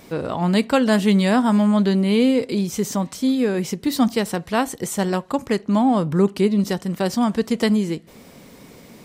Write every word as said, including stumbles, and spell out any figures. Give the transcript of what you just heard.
Euh, en école d'ingénieur, à un moment donné, il s'est senti, euh, il s'est plus senti à sa place, et ça l'a complètement euh, bloqué d'une certaine façon, un peu tétanisé.